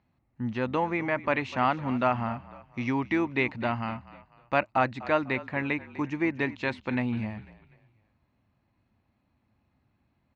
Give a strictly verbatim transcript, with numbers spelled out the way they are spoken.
ਜਦੋਂ ਵੀ ਮੈਂ ਪਰੇਸ਼ਾਨ ਹੁੰਦਾ ਹਾਂ, ਯੂਟਿਊਬ ਦੇਖਦਾ ਹਾਂ, ਪਰ ਅੱਜਕੱਲ੍ਹ ਦੇਖਣ ਲਈ ਕੁਝ ਵੀ ਦਿਲਚਸਪ ਨਹੀਂ ਹੈ।